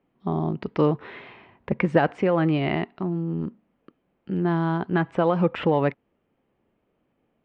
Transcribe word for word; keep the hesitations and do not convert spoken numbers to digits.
toto také zacielenie na, na celého človeka.